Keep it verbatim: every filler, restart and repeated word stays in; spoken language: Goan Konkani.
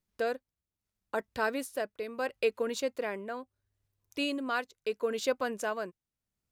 तर, अठ्ठावीस सप्टेंबर एकुणशें त्र्याण्णव, तीन मार्च एकुणशें पंचावन